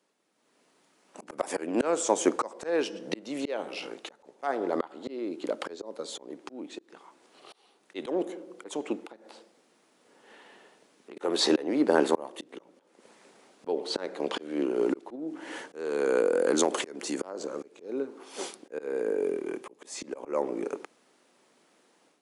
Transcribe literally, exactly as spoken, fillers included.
On ne peut pas faire une noce sans ce cortège des dix vierges qui accompagnent la mariée, qui la présentent à son époux, et cetera. Et donc, elles sont toutes prêtes. Et comme c'est la nuit, ben, elles ont leur petite lampe. Bon, cinq ont prévu le, le coup. Euh, elles ont pris un petit vase avec elles, euh, pour que si leur langue